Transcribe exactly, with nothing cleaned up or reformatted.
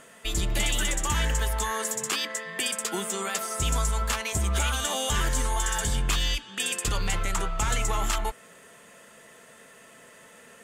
De quem playboy no pescoço, bip, bip. Uso Ref Simmons, nunca nesse tênis. No auge, no auge, bip, bip. Tô metendo bala igual Rambo.